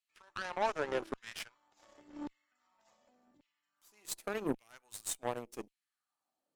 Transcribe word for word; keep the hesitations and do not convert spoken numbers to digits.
program ordering information. Please turn in your Bibles this morning to